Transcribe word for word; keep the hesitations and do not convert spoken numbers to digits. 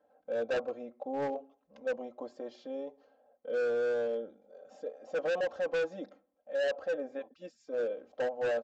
euh, d'abricots, d'abricots séchés. Euh, c'est c'est vraiment très basique. Et après, les épices, euh, je t'envoie